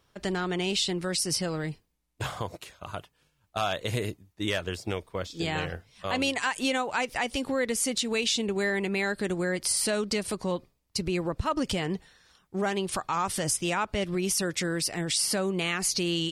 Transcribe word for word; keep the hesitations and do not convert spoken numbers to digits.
the nomination versus Hillary. Oh, God. Uh, it, yeah, there's no question yeah. there. Um, I mean, I, you know, I, I think we're at a situation to where in America to where it's so difficult to be a Republican running for office. The op-ed researchers are so nasty.